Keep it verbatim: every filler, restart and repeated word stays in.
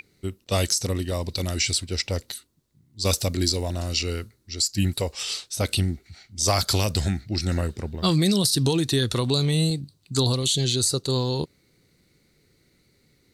tá extraliga alebo tá najvyššia súťaž tak zastabilizovaná, že, že s týmto, s takým základom už nemajú problém. No, v minulosti boli tie problémy dlhoročne, že sa to